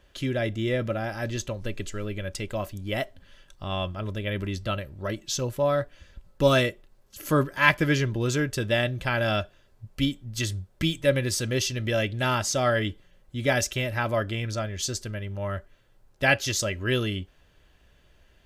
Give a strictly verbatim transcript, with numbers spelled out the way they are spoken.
cute idea, but I, I just don't think it's really going to take off yet. Um, I don't think anybody's done it right so far. But for Activision Blizzard to then kind of beat just beat them into submission and be like, nah, sorry, you guys can't have our games on your system anymore. That's just like really,